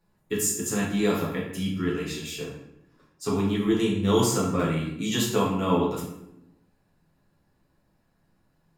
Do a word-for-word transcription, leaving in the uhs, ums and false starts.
It's it's an idea of like a deep relationship. So when you really know somebody, you just don't know the